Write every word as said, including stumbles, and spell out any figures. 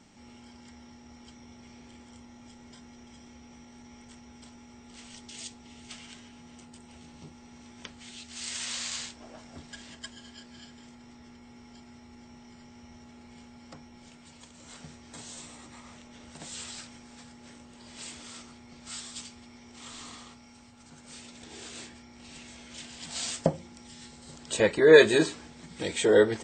Check your edges, make sure everything